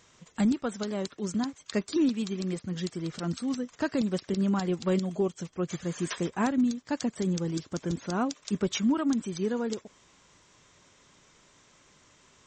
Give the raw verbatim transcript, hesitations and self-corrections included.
Они позволяют узнать, какими видели местных жителей французы, как они воспринимали войну горцев против российской армии, как оценивали их потенциал и почему романтизировали